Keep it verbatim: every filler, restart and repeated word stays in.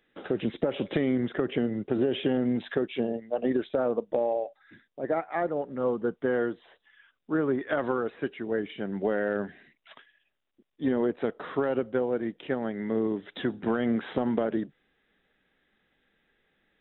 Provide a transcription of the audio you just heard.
coaching special teams, coaching positions, coaching on either side of the ball. Like, I, I don't know that there's really ever a situation where, you know, it's a credibility killing move to bring somebody